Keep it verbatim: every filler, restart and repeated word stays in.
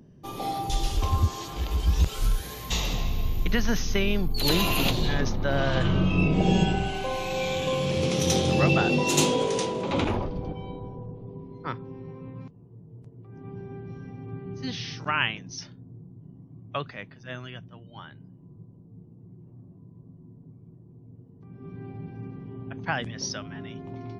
It does the same blinking as the, the robot. Huh. This is shrines. Okay, because I only got the one. I've probably missed so many.